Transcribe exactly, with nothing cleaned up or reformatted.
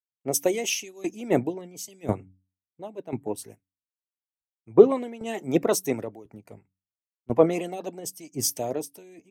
Настоящее его имя было не Семен, но об этом после. Был он у меня непростым работником, но по мере надобности и старостою, и